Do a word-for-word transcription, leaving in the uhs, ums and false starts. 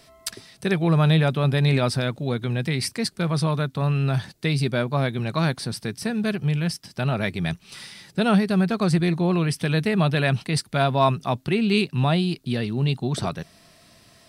tere kuulama nelja tuhande neljasaja kuuekümne teist keskpäevasaadet on teisipäev kahekümne kaheksas detsember, millest täna räägime. Täna heidame tagasi pilgu olulistele teemadele keskpäeva aprilli, mai ja juunikuu saadet.